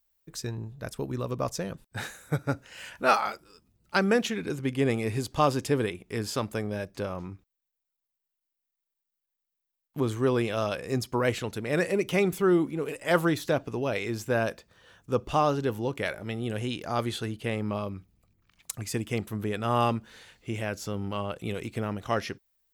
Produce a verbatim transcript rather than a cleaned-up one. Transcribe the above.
And that's what we love about Sam. Now, I mentioned it at the beginning. His positivity is something that um, was really uh, inspirational to me. And, and it came through, you know, in every step of the way, is that the positive look at it. I mean, you know, he obviously he came, um, like I said, he came from Vietnam. He had some, uh, you know, economic hardship